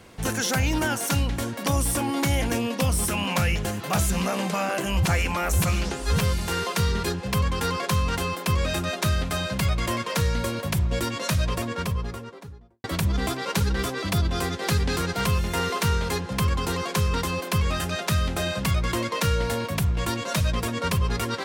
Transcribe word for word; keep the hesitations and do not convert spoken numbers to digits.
Жайнасын, досым менің досым ай, басынан бағың таймасын.